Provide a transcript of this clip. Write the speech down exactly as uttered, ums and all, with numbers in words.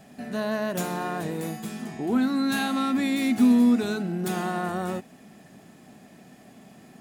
that I will never be good enough.